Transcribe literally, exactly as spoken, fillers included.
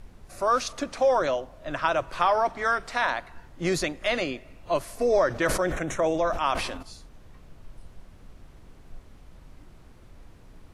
First tutorial on how to power up your attack using any of four different controller options.